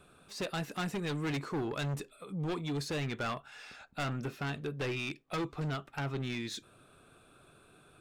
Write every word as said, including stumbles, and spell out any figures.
So I, th- I think they're really cool, and what you were saying about um, the fact that they open up avenues